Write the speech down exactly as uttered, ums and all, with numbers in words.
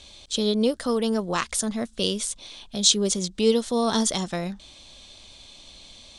She had a new coating of wax on her face, and she was as beautiful as ever.